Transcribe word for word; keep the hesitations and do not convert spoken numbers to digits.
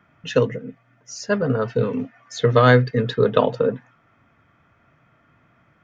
children, seven of whom survived into adulthood.